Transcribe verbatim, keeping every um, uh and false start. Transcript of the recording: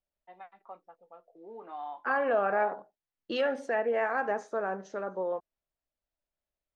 Hai mai incontrato qualcuno? Allora, io in Serie A adesso lancio la bomba.